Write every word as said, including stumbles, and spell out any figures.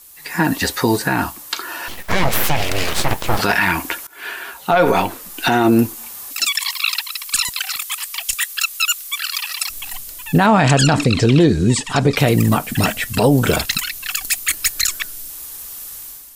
You can, it just pulls out. Pulls it out. Oh well. Um, now I had nothing to lose, I became much, much bolder.